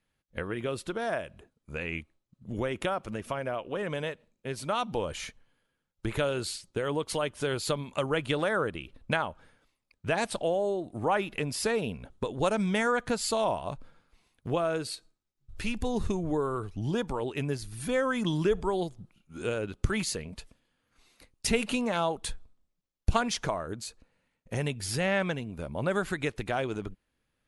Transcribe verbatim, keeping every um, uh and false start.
Everybody goes to bed. They wake up and they find out, wait a minute, it's not Bush, because there looks like there's some irregularity. Now, that's all right and sane, but what America saw was people who were liberal in this very liberal uh, precinct taking out punch cards and examining them. I'll never forget the guy with the